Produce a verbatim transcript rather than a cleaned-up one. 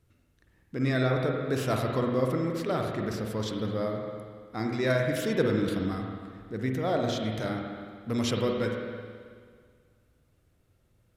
וניהלה אותה בסך הכל באופן מוצלח, כי בסופו של דבר אנגליה הפסידה במלחמה וויתרה על השליטה במושבות בית...